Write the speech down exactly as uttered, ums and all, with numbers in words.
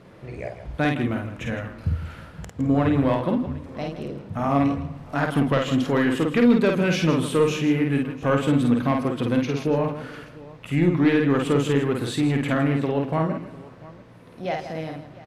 Thank you, Madam Chair. Good morning and welcome. Thank you. Um, I have some questions for you. So given the definition of associated persons in the conflicts of interest law, do you agree that you're associated with the senior attorney at the law department? Yes, I am.